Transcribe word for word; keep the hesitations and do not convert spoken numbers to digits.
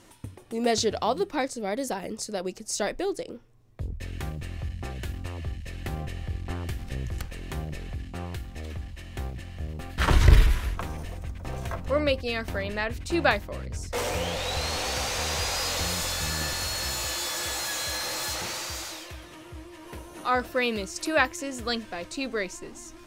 We measured all the parts of our design so that we could start building. We're making our frame out of two by fours. Our frame is two axes linked by two braces.